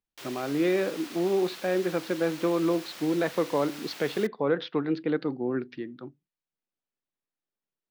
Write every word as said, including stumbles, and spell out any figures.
कमाल ये वो उस टाइम पे सबसे बेस्ट जो लोग स्कूल लाइफ और कॉल स्पेशली कॉलेज स्टूडेंट्स के लिए तो गोल्ड थी एकदम।